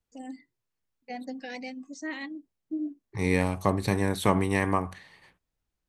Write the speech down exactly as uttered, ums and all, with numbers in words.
Tergantung keadaan perusahaan. Hmm. Iya, kalau misalnya suaminya emang